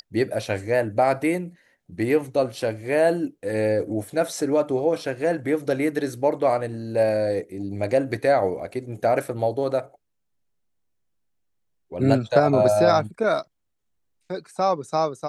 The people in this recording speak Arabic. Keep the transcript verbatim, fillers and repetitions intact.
بيبقى شغال بعدين بيفضل شغال، آه، وفي نفس الوقت وهو شغال بيفضل يدرس برضه عن ال- المجال بتاعه. اكيد انت عارف الموضوع ده ولا امم انت؟ فاهمه، بس هي على فكره فك- صعبه صعبه